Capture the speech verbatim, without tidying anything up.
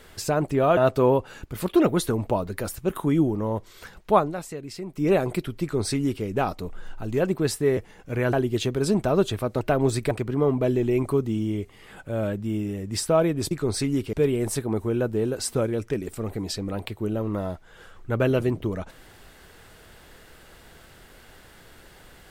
Santi oggi, per fortuna questo è un podcast per cui uno può andarsi a risentire anche tutti i consigli che hai dato. Al di là di queste realtà che ci hai presentato, ci hai fatto a musica anche prima un bel elenco di, uh, di, di storie, di consigli, che esperienze come quella del storia al telefono, che mi sembra anche quella una, una bella avventura.